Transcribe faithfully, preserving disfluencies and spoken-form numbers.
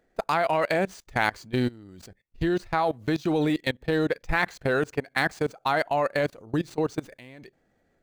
The I R S tax news. Here's how visually impaired taxpayers can access I R S resources and